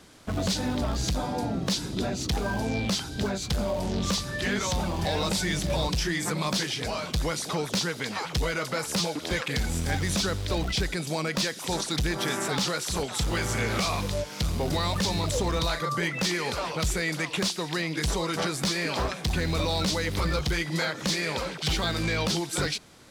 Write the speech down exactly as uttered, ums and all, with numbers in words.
Never sell our soul. Let's go, West Coast. Get on. All I see is palm trees in my vision. West Coast driven, where the best smoke thickens. And these strepto chickens wanna get close to digits and dress so exquisite. Uh. But where I'm from, I'm sorta like a big deal. Not saying they kissed the ring, they sorta just kneel. Came a long way from the Big Mac meal. Just trying to nail hoops like